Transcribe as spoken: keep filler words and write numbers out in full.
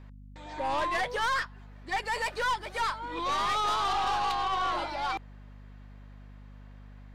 Trời ghê chưa? Ghê ghê ghê chưa? Ghê chưa? Ghê chưa?